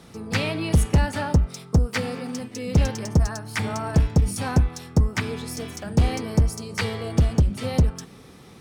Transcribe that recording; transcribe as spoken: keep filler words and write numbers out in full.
Ты мне не сказал, уверен наперед, я знаю все, ты сам. Увижу свет в тоннеле, с недели на неделю.